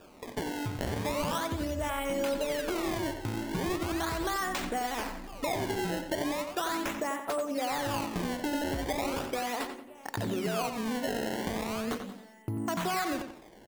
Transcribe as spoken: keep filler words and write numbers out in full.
I promise